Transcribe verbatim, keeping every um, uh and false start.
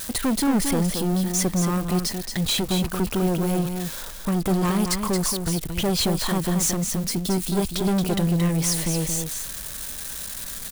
"It will do, thank you," said Margaret, and she went quickly away, while the light caused by the pleasure of having something to give yet lingered on Mary's face.